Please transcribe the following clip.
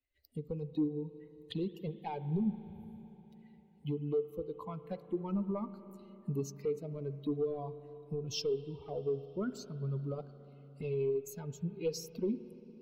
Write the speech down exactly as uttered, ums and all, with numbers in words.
you're going to do click and add new. You look for the contact you want to block. In this case, I'm going to do a, I'm going to show you how this works. I'm going to block a Samsung S three.